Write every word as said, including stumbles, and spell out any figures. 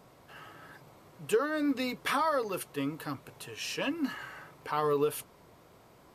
During the powerlifting competition, powerlift